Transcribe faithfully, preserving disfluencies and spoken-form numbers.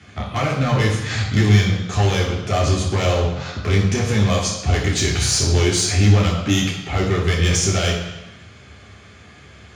I don't know if Julian Kolev does as well, but he definitely loves poker chips loose. He won a big poker event yesterday.